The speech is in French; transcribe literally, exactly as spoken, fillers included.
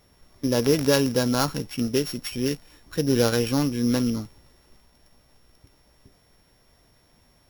La baie d'Al-Damar est une baie située près de la région du même nom.